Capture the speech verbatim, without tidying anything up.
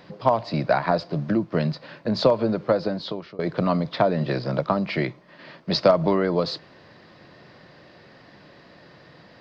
party that has the blueprint in solving the present socio-economic challenges in the country. Mister Abure was